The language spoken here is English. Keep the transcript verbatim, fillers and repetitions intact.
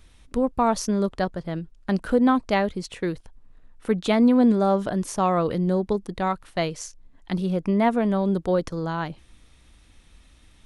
Poor parson looked up at him, and could not doubt his truth, for genuine love and sorrow ennobled the dark face, and he had never known the boy to lie.